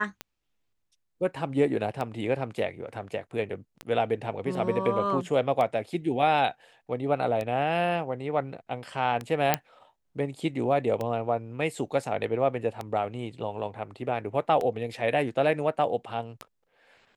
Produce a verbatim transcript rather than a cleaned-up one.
ก็ทำเยอะอยู่นะทำทีก็ทำแจกอยู่อะทำแจกเพื่อนเดี๋ยวเวลาเป็นทำกับอ๋พี่สาวเป็นจะเป็นแบบผู้อช่วยมากกว่าแต่คิดอยู่ว่าวันนี้วันอะไรนะวันนี้วันอังคารใช่ไหมเบนคิดอยู่ว่าเดี๋ยวประมาณวันไม่ศุกร์ก็เสาร์เนี่ยเป็นว่าเบนจะทำบราวนี่ลองลองทำที่บ้านดูเพราะเตาอบมันยังใช้ได้อยู่ตอนแรกนึกว่าเตาอบพัง